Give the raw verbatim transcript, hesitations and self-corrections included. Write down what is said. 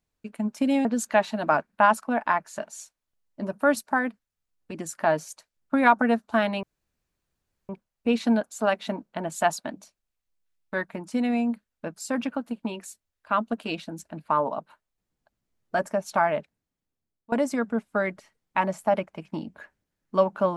we continue a discussion about vascular access. In the first part, we discussed preoperative planning, patient selection, and assessment. We're continuing with surgical techniques, complications, and follow-up. Let's get started. What is your preferred anesthetic technique? Local